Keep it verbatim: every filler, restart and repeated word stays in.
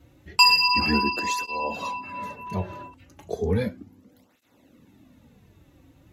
いや、びっくりした。あ、これ。